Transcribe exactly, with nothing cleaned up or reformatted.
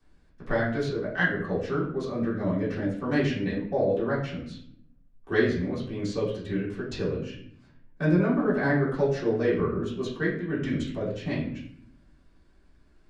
The practice of agriculture was undergoing a transformation in all directions. Grazing was being substituted for tillage, and the number of agricultural laborers was greatly reduced by the change.